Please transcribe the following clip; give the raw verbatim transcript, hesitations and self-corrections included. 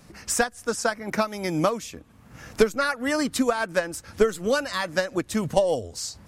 sets the second coming in motion. There's not really two Advents. There's one Advent with two poles.